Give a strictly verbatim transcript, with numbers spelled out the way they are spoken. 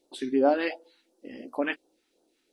posibilidades eh, con esto.